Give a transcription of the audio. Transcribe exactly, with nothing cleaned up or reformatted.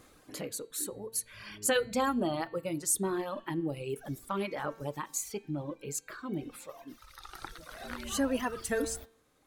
It takes all sorts. So down there, we're going to smile and wave and find out where that signal is coming from. Shall we have a toast?